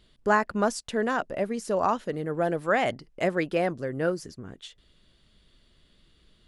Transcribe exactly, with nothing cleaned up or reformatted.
Black must turn up every so often in a run of red. Every gambler knows as much.